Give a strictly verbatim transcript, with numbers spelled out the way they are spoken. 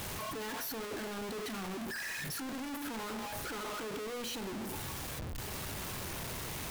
black soil around the town, suitable for crop cultivation.